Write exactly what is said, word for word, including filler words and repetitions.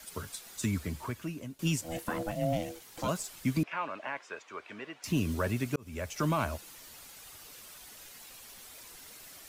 experts, so you can quickly and easily find what you need. Plus, you can count on access to a committed team ready to go the extra mile